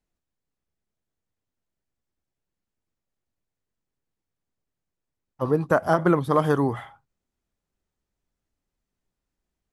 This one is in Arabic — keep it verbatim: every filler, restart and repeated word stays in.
طب انت قبل ما صلاح يروح